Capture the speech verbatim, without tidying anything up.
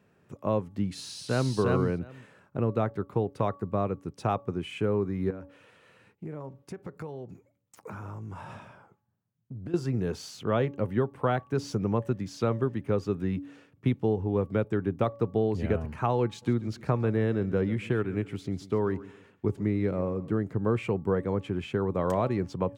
of December. December. And I know Doctor Cole talked about at the top of the show the, uh, you know, typical um, busyness, right, of your practice in the month of December because of the people who have met their deductibles. Yeah. You got the college students coming in, and uh, you shared an interesting story with me uh, during commercial break. I want you to share with our audience about